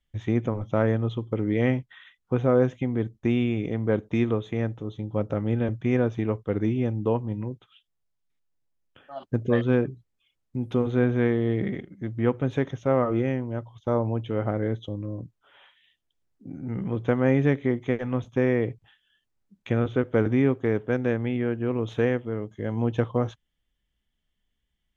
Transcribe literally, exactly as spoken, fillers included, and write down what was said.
Necesito, me estaba yendo súper bien. Pues sabes que invertí, invertí los ciento cincuenta mil lempiras y los perdí en dos minutos. No, hombre. Entonces, entonces eh, yo pensé que estaba bien, me ha costado mucho dejar esto, ¿no? Mm, Usted me dice que, que no esté, que no esté perdido, que depende de mí, yo, yo lo sé, pero que hay muchas cosas